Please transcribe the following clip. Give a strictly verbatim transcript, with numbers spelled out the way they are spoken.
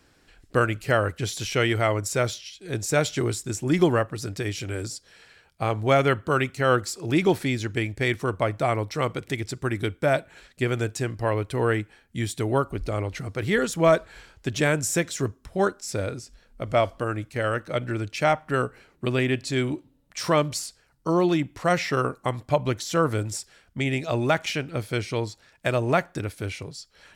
Bernie Kerik, just to show you how incest- incestuous this legal representation is. Um, whether Bernie Kerik's legal fees are being paid for by Donald Trump, I think it's a pretty good bet, given that Tim Parlatore used to work with Donald Trump. But here's what the Jan six report says about Bernie Kerik under the chapter related to Trump's early pressure on public servants, meaning election officials and elected officials.